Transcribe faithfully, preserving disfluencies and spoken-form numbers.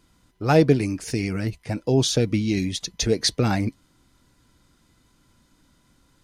Labeling theory can also be used to explain